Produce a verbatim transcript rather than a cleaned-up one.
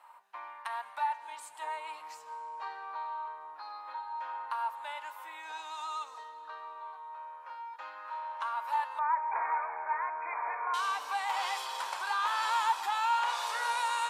and bad mistakes. I've made a few. I've had my doubts and kicked in my face, but I've come through.